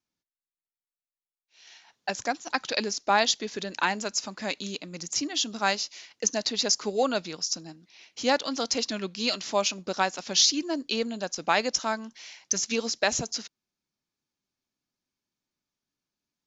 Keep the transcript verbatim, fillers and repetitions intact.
Als ganz aktuelles Beispiel für den Einsatz von K I im medizinischen Bereich ist natürlich das Coronavirus zu nennen. Hier hat unsere Technologie und Forschung bereits auf verschiedenen Ebenen dazu beigetragen, das Virus besser zu